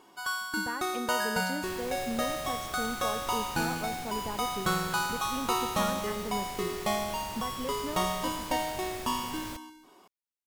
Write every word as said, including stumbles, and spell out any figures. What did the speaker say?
Back in their villages, there is no such thing called ekta or solidarity between the Kisan and the Mazdoor. But listeners, this is the